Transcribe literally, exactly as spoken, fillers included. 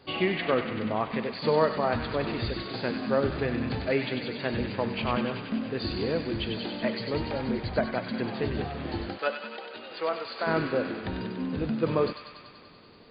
Huge growth in the market. It saw it by a twenty-six percent growth in agents attending from China this year, which is excellent, and we expect that to continue. But to understand that the, the most